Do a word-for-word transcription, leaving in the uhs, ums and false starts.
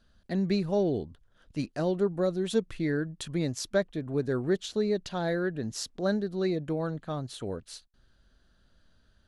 And behold, the elder brothers appeared to be inspected with their richly attired and splendidly adorned consorts.